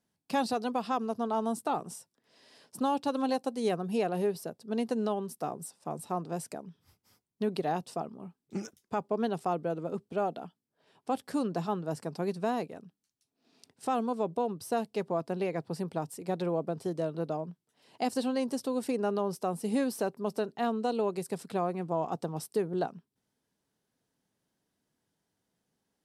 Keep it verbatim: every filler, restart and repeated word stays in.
Kanske hade den bara hamnat någon annanstans. Snart hade man letat igenom hela huset, men inte någonstans fanns handväskan. Nu grät farmor. Pappa och mina farbröder var upprörda. Vart kunde handväskan tagit vägen? Farmor var bombsäker på att den legat på sin plats i garderoben tidigare under dagen. Eftersom det inte stod att finna någonstans i huset måste den enda logiska förklaringen vara att den var stulen.